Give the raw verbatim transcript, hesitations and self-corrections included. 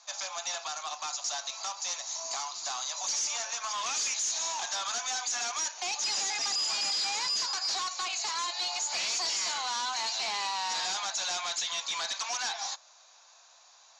F M Manila para makapasok sa ating top ten countdown. Yan po si Sian Lim, mga Wapits. At uh, maraming maraming salamat. Thank you very much, Sian Lim. Nakag-drop tayo sa aming station sa Wow F M. Salamat, salamat sa inyo, team. At ito muna.